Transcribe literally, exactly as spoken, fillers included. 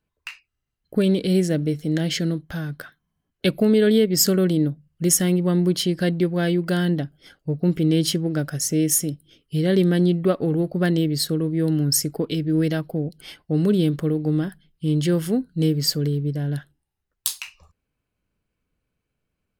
Queen Elizabeth National Park. Ekkuumiro ly'ebisolo lino lisangibwa mu bukiikaddyo bwa Uganda okumpi n'ekibuga Kasese era limanyiddwa olw'okuba n'ebisolo by'omu nsiko ebiwerako omuli empologoma, enjovu n'ebisolo ebirala.